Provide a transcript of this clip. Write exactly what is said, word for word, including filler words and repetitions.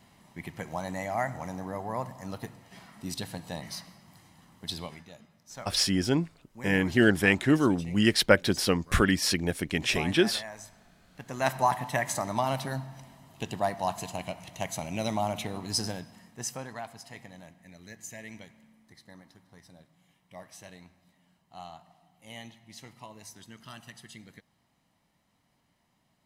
We could put one in A R, one in the real world, and look at these different things, which is what we did. So, off season, and here in Vancouver, we expected some pretty significant changes. Put the left block of text on a monitor, put the right blocks of text on another monitor. This is a, this photograph was taken in a, in a lit setting, but the experiment took place in a dark setting. Uh, and we sort of call this, there's no context switching because